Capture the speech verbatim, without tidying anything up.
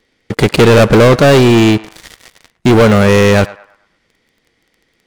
que quiere la pelota y, y bueno, eh,